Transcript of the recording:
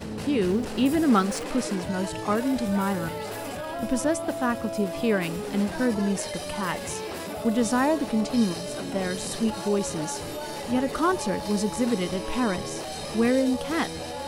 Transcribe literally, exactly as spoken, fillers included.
Few, even amongst Pussy's most ardent admirers, who possess the faculty of hearing and have heard the music of cats, would desire the continuance of their sweet voices. Yet a concert was exhibited at Paris, wherein cat